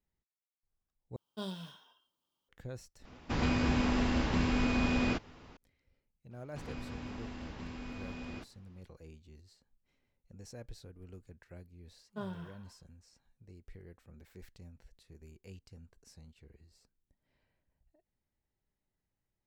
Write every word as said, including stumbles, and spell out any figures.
Podcast. In our last episode, we looked at drug use in the Middle Ages. In this episode, we look at drug use in the Renaissance, the period from the fifteenth to the eighteenth centuries.